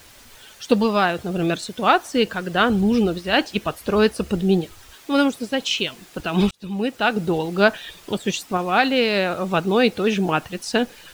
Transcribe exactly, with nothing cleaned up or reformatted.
Что бывают, например, ситуации, когда нужно взять и подстроиться под меня. Ну, потому что зачем? Потому что мы так долго существовали в одной и той же матрице,